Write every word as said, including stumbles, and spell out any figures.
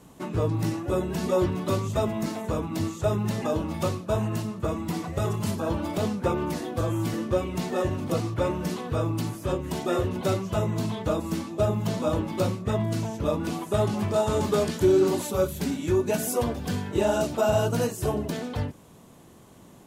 Que l'on soit fille ou garçon, y a pas de raison